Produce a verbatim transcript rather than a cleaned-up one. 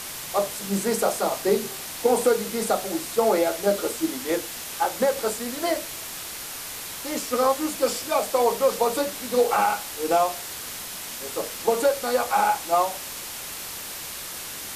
optimiser sa santé, consolider sa position et admettre ses limites. Admettre ses limites. Et je suis rendu ce que je suis à cet âge-là. Je vais-tu être plus gros? Ah, non. C'est ça. Je vais-tu être meilleur? Ah, non.